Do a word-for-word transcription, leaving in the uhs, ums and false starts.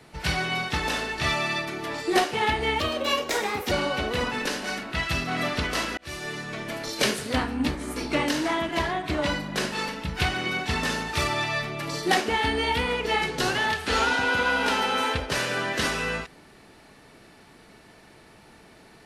Lo que alegra el corazón es la música en la radio. La que alegra el corazón.